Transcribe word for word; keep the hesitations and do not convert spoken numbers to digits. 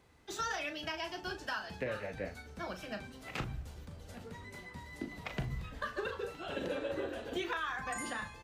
说的人名大家就都知道了，是吧？对对对。那我现在不知道。笛卡尔本山。